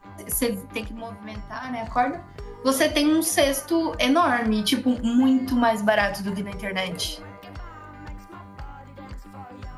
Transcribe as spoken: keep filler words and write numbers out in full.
você tem que movimentar, né, a corda, você tem um cesto enorme, tipo, muito mais barato do que na internet.